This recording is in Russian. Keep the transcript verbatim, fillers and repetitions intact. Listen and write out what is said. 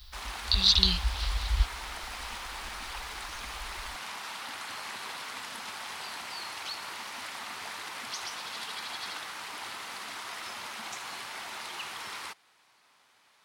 Козлы.